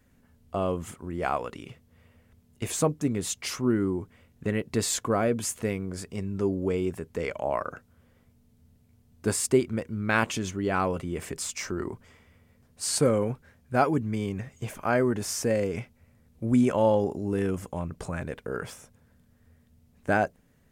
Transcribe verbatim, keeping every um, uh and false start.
of reality. If something is true, then it describes things in the way that they are. The statement matches reality if it's true. So that would mean if I were to say, we all live on planet Earth, that